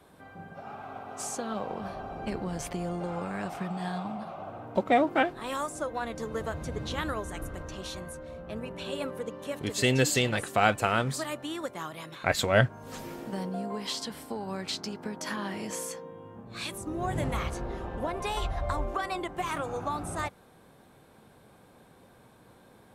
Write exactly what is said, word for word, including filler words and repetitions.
So, it was the allure of renown. Okay, okay. I also wanted to live up to the General's expectations and repay him for the gift. We've seen this scene like five times. Would I be without him? I swear. Then you wish to forge deeper ties. It's more than that. One day, I'll run into battle alongside...